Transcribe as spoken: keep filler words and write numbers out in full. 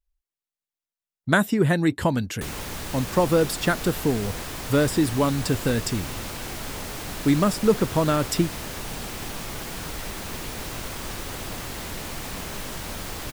Matthew Henry Commentary on Proverbs chapter four, verses one to thirteen. We must look upon our teachers.